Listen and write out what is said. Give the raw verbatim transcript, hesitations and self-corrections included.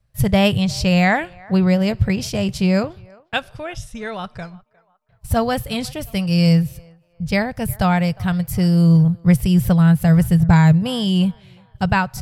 today and share. We really appreciate you. Of course, you're welcome. So what's interesting is Jerica started coming to receive salon services by me about